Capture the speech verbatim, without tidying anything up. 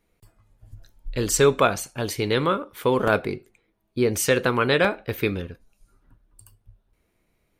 El seu pas al cinema fou ràpid i en certa manera efímer.